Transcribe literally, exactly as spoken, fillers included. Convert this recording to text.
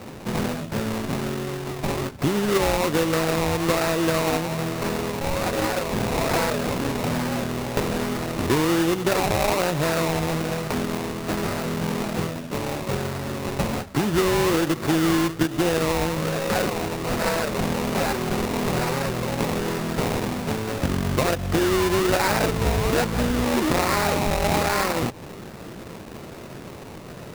Walk alone, alone, going down to hell. You're the truth again. But to the life that you have.